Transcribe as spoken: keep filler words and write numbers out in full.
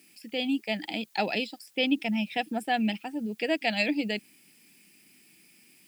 شخص تاني كان أي أو أي شخص تاني كان هيخاف مثلًا من الحسد وكده، كان هيروح يداريه.